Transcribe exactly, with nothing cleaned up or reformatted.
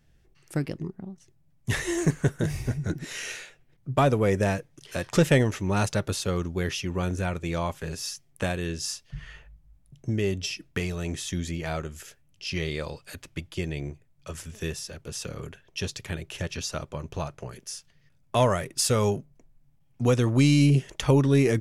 for Gilmore Girls. By the way, that, that cliffhanger from last episode where she runs out of the office, that is Midge bailing Susie out of jail at the beginning of this episode, just to kind of catch us up on plot points. All right, so whether we totally